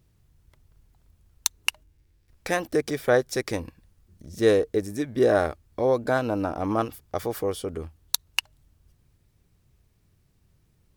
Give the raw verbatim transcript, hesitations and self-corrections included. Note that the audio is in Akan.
Kentucky Fried Chicken yɛ edzidibea a ɔwɔ Ghana na aman afoforo so do.